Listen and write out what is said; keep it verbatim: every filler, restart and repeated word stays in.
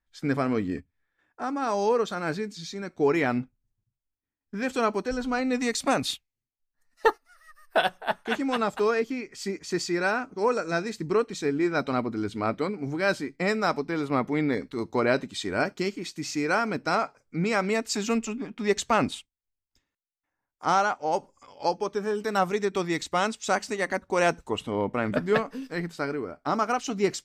στην εφαρμογή. Άμα ο όρος αναζήτησης είναι Korean, δεύτερο αποτέλεσμα είναι The Expanse. Και όχι μόνο αυτό, έχει σε σειρά όλα, δηλαδή στην πρώτη σελίδα των αποτελεσμάτων μου βγάζει ένα αποτέλεσμα που είναι το κορεάτικη σειρά και έχει στη σειρά μετά μία-μία τη σεζόν του, του The Expanse. Άρα ό, όποτε θέλετε να βρείτε το The Expanse, ψάξτε για κάτι κορεάτικο στο Prime Video, έρχεται στα γρήγορα. Άμα γράψω The